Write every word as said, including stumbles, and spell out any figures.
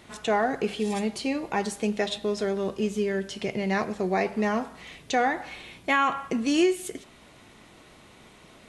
jar if you wanted to. I just think vegetables are a little easier to get in and out with a wide mouth jar. Now these